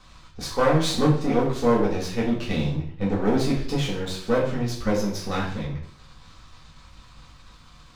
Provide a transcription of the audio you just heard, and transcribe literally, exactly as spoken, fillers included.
The squire smote the oak floor with his heavy cane, and the rosy petitioners fled from his presence laughing.